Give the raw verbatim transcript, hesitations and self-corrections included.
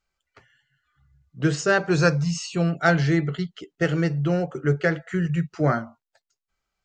De simples additions algébriques permettent donc le calcul du point.